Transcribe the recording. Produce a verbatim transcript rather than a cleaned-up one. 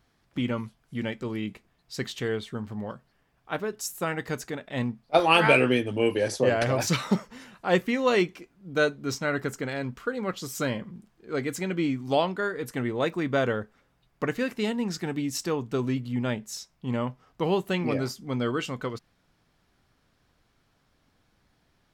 beat them, unite the league, six chairs, room for more. I bet Snyder Cut's gonna end. That line better be in the movie. I swear. Yeah, I hope so. I feel like that the Snyder Cut's gonna end pretty much the same. Like it's gonna be longer. It's gonna be likely better, but I feel like the ending is gonna be still the league unites. You know, the whole thing when yeah. this when the original cut was